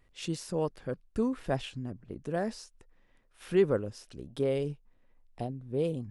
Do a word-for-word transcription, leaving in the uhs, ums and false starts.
She thought her too fashionably dressed, frivolously gay, and vain.